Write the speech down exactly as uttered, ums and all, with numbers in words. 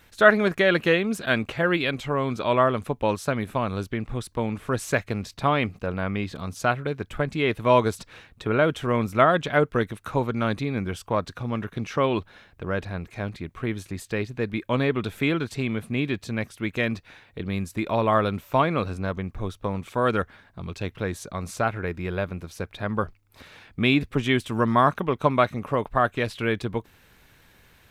Starting with Gaelic Games, and Kerry and Tyrone's All-Ireland football semi-final has been postponed for a second time. They'll now meet on Saturday the twenty-eighth of August to allow Tyrone's large outbreak of covid nineteen in their squad to come under control. The Red Hand County had previously stated they'd be unable to field a team if needed to next weekend. It means the All-Ireland final has now been postponed further and will take place on Saturday the eleventh of September. Meath produced a remarkable comeback in Croke Park yesterday to book